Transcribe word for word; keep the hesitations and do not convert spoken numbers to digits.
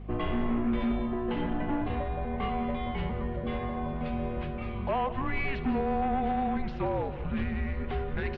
A breeze blowing softly makes